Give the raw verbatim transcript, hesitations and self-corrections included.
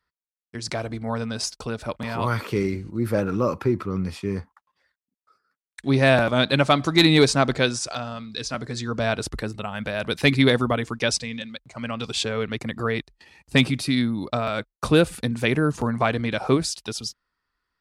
there's got to be more than this. Cliff, help me out. Wacky. We've had a lot of people on this year. We have, and if I'm forgetting you, it's not because um, it's not because you're bad. It's because that I'm bad. But thank you, everybody, for guesting and coming onto the show and making it great. Thank you to uh, Cliff and Vader for inviting me to host. This was